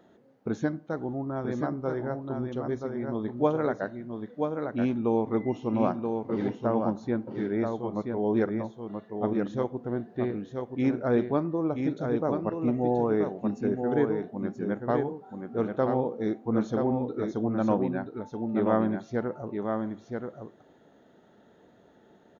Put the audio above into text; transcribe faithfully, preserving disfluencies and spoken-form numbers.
presenta con una demanda de gasto muchas veces que no descuadra la caja y los recursos no dan. Y el Estado consciente de eso, nuestro gobierno ha priorizado justamente ir adecuando las fechas de pago. Partimos el quince de febrero con el primer pago y ahora estamos eh, con el segundo, la segunda nómina que va a beneficiar que va a beneficiar